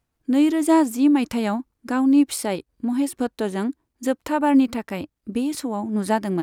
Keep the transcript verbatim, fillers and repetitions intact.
नैरोजा जि मायथाइयाव गावनि फिसाइ महेश भट्टजों जोबथा बारनि थाखाय बे श'आव नुजादोंमोन।